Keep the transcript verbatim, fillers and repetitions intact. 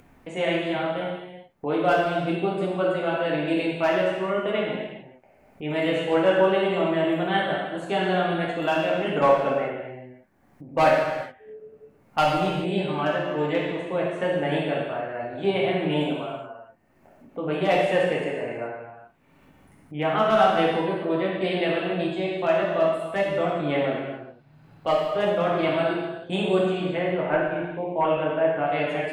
कैसे आएगी यहाँ पे? कोई बात नहीं, बिल्कुल सिंपल सी बात है। रिवीलिंग फाइल एक्सप्लोर करेंगे, इमेजेस फोल्डर खोलेंगे जो हमने अभी बनाया था, उसके अंदर हम इमेज को लाके अपने ड्रॉप कर देंगे। बट अभी भी हमारा प्रोजेक्ट उसको एक्सेस नहीं कर पाएगा, ये है मेन बात। तो भैया एक्सेस कैसे करेगा? यहाँ पर आप देखोगे प्रोजेक्ट के लेवल में नीचे एक फाइल है पब्स्पेक dot E M L. पब्स्पेक dot E M L ही वो चीज है जो हर चीज को कॉल करता है, सारे एसेट्स